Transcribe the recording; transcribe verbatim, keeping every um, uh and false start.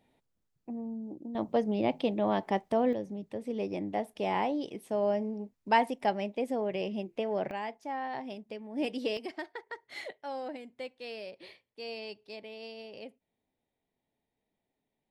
Mm, No, pues mira que no, acá todos los mitos y leyendas que hay son básicamente sobre gente borracha, gente mujeriega o gente que, que quiere